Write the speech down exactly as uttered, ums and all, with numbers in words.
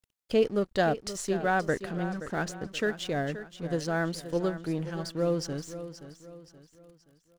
Kate looked up Kate to see up Robert to see coming Robert across the churchyard, churchyard with his arms full of greenhouse roses. roses.